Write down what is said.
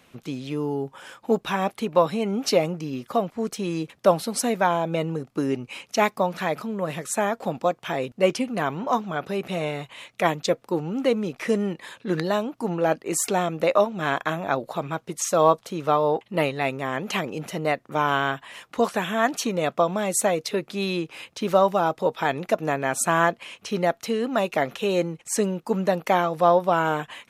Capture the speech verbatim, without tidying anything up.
ตีอยู่รูปภาพที่บ่เห็นแจ้งดีของผู้ที่ต้องสงสัยว่าแม่นมือปืนจากกองถ่ายของหน่วยรักษาความปลอดภัยได้ถูกนำออกมาเผยแพร่การจับกุมได้มีขึ้นหลุนหลังกลุ่มรัฐอิสลามได้ออกมาอ้างเอาความรับผิดชอบที่เว้าในรายงานทางอินเทอร์เน็ตว่าพวกทหารที่แนวเป้าหมายใส่เทอร์กีที่เว้าว่าผัวพันกับนานาชาติที่นับถือไม้กางเขนซึ่งกลุ่มดังกล่าวเว้าว่า